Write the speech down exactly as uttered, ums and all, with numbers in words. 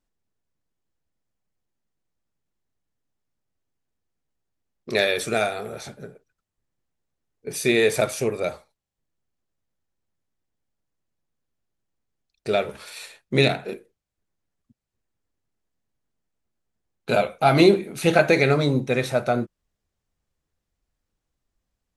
Eh, Es una... Sí, es absurda, claro. Mira, eh, claro, a mí, fíjate que no me interesa tanto